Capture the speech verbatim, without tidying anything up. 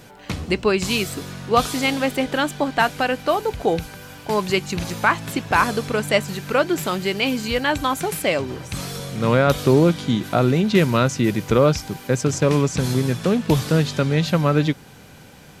Depois disso, o oxigênio vai ser transportado para todo o corpo, com o objetivo de participar do processo de produção de energia nas nossas células. Não é à toa que, além de hemácia e eritrócito, essa célula sanguínea tão importante também é chamada de